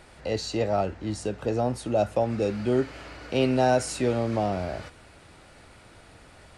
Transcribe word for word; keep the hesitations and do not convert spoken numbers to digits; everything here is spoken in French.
est chiral. Il se présente sous la forme de deux énantiomères.